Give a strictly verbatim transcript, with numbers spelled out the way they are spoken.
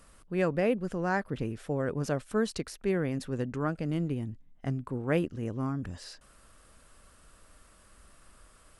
We obeyed with alacrity, for it was our first experience with a drunken Indian, and greatly alarmed us.